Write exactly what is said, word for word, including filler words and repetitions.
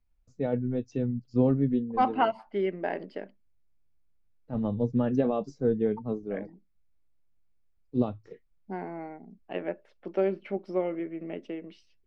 yardım edeceğim zor bir Ama bilmece bu. pas diyeyim bence. Tamam, o zaman cevabı söylüyorum, hazır ol. Öyle. Kulak. Ha, evet. Bu da çok zor bir bilmeceymiş.